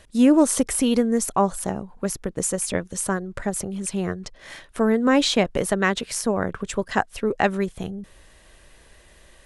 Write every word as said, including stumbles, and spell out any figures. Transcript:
"You will succeed in this also," whispered the Sister of the Sun, pressing his hand, "for in my ship is a magic sword which will cut through everything."